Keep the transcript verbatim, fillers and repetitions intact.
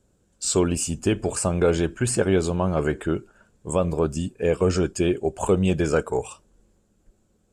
Sollicité pour s'engager plus sérieusement avec eux, Vendredi est rejeté au premier désaccord.